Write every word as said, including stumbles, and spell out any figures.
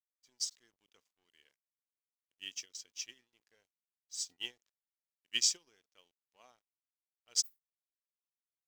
Тинская бутафория. Вечер сочельника, снег, веселая толпа,